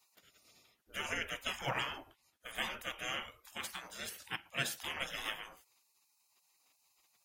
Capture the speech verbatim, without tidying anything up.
deux rue de Tavorin, vingt-deux, trois cent dix à Plestin-Larive.